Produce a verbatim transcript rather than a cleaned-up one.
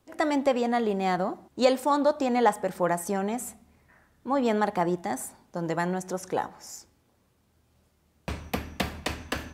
perfectamente bien alineado y el fondo tiene las perforaciones muy bien marcaditas donde van nuestros clavos.